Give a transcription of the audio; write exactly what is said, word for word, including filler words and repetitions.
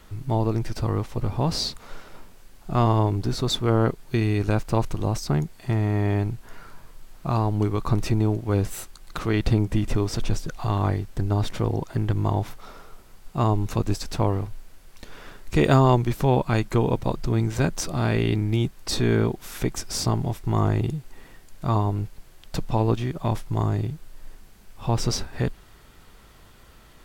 modeling tutorial for the host. Um, this was where we left off the last time, and um, we will continue with creating details such as the eye, the nostril, and the mouth um, for this tutorial. Okay, um, before I go about doing that, I need to fix some of my um, topology of my horse's head.